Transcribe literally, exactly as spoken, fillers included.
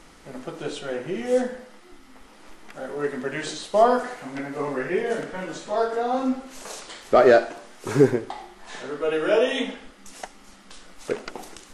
I'm going to put this right here, right where we can produce a spark. I'm going to go over here and turn the spark on. Not yet. Everybody ready?